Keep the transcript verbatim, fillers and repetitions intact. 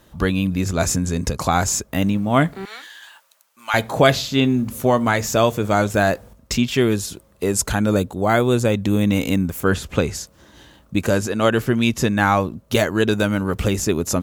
bringing these lessons into class anymore. Mm-hmm. My question for myself, if I was that teacher, is is kind of like, why was I doing it in the first place? Because in order for me to now get rid of them and replace it with something